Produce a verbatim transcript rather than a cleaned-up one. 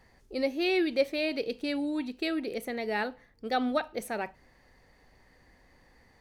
ina heewi defeede e kewuuji kewɗi e Sénégal ngam waɗde sarak.